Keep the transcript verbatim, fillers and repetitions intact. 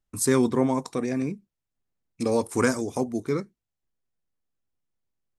رومانسية ودراما أكتر يعني، اللي هو فراق وحب وكده.